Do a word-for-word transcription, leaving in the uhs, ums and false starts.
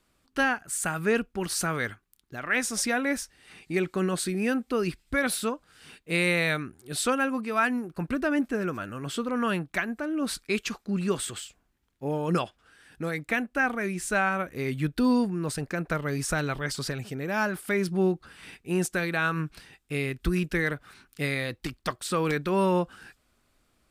saber por saber. Las redes sociales y el conocimiento disperso eh, son algo que van completamente de lo mano. Nosotros nos encantan los hechos curiosos, o no. Nos encanta revisar eh, YouTube, nos encanta revisar las redes sociales en general, Facebook, Instagram, eh, Twitter, eh, TikTok sobre todo.